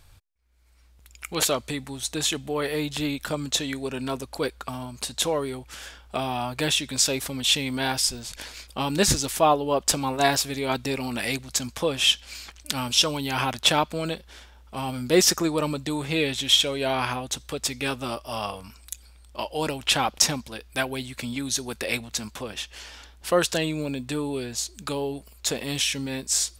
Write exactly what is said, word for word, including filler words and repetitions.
What's up, peoples? This your boy A G coming to you with another quick um, tutorial. Uh, I guess you can say for Machine Masters. Um, this is a follow-up to my last video I did on the Ableton Push, um, showing y'all how to chop on it. Um, and basically, what I'm gonna do here is just show y'all how to put together um, a auto chop template. That way, you can use it with the Ableton Push. First thing you want to do is go to Instruments,